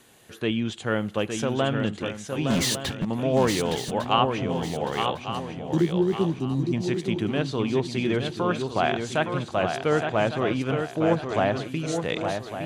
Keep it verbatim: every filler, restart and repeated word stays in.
They use terms like solemnity, like feast, memorial, or optional memorial. But if you look at the nineteen sixty-two missal, you'll see there's first class, second class, third class, or even fourth class feast days.